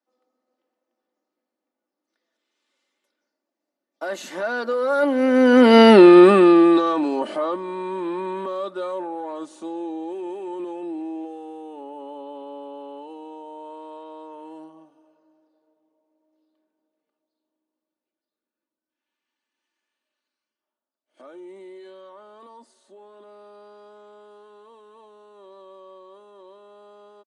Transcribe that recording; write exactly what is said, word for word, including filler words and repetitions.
أشهد أن محمدًا رسول الله. حي على الصلاة.